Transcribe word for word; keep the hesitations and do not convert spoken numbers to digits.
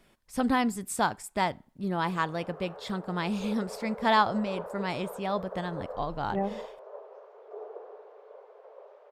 sometimes it sucks that, you know, I had like a big chunk of my hamstring cut out and made for my A C L, but then I'm like, oh God. Yeah.